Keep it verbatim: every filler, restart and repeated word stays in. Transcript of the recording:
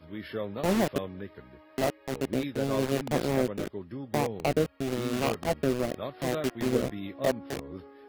we shall not be found naked. But we that are in this tabernacle do groan, we burden, not for that we will be unclothed,